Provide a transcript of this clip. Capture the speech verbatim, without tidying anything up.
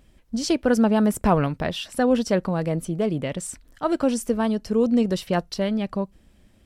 Dzisiaj porozmawiamy z Paulą Pesz, założycielką agencji The Leaders, o wykorzystywaniu trudnych doświadczeń jako